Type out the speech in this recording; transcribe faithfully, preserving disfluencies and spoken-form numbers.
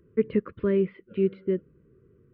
took place due to the